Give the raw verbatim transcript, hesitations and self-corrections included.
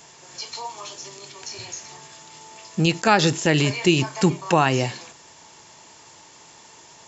Тепло может заменить материнство. Не кажется ли ты тупая?